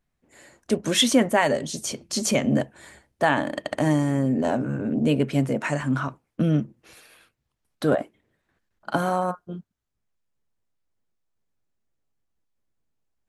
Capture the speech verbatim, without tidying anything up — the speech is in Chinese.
就不是现在的，之前之前的，但嗯，那那个片子也拍得很好，嗯，对，啊、